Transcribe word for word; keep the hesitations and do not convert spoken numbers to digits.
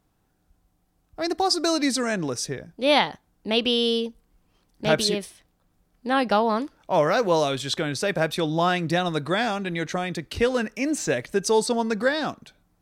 I mean, the possibilities are endless here. Yeah. Maybe, maybe you... if... No, go on. All right, well, I was just going to say, perhaps you're lying down on the ground and you're trying to kill an insect that's also on the ground.